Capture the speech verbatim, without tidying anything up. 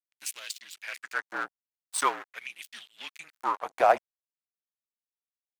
this last year's pass protector. So, I mean, if you're looking for a guy